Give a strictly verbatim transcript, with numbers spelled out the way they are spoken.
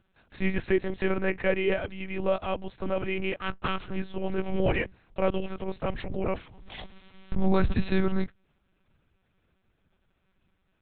В связи с этим Северная Корея объявила об установлении атакной зоны в море. Продолжит Рустам Шукуров. Власти Северной